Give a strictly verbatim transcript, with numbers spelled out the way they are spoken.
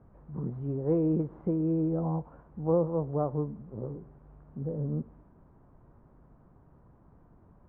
Vous irez, c'est en... voir... voir euh,